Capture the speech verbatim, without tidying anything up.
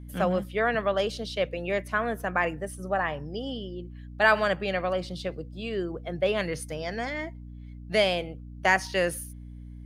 So mm-hmm. if you're in a relationship and you're telling somebody, this is what I need, but I want to be in a relationship with you, and they understand that, then that's just